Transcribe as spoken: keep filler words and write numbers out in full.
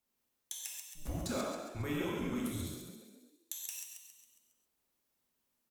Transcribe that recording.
Buta mai launin baki.